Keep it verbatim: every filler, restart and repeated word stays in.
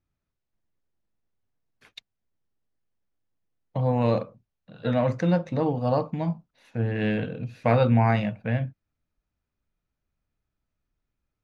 هو انا قلت لك لو غلطنا في في عدد معين، فاهم؟